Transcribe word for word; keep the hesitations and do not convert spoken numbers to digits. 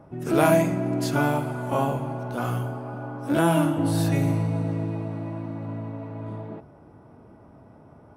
The lights are all down and I see